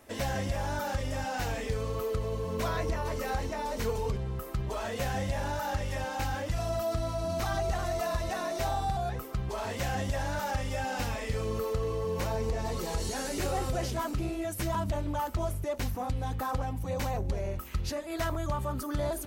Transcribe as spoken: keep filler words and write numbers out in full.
Mal posté pour femme nan ka wèm fwe wè wè. Chéri la mwen wè femme sous les